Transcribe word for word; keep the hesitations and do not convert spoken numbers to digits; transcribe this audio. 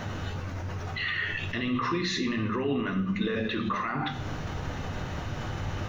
An increase in enrollment led to cramped